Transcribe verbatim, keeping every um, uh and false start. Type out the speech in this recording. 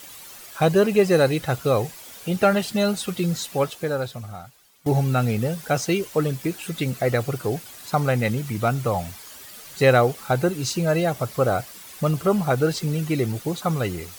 हादोर गेजेरारि थाखोआव इन्टारनेशनेल शुटिं स्पर्ट्स फेडारेशनहा बुहुमनाङैनो गासै अलिम्पिक शुटिं आयदाफोरखौ सामलायनायनि बिबान दं, जेराव हादोर इसिङारि आफादफोरा मोनफ्रोम हादोर सिंनि गेलेमुखौ सामलायो।